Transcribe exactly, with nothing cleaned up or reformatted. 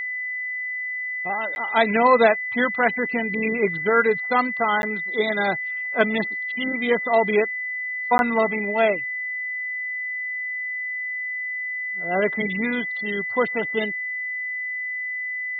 Uh, I know that peer pressure can be exerted sometimes in a, a mischievous, albeit fun-loving way. Uh, it can be used to push us in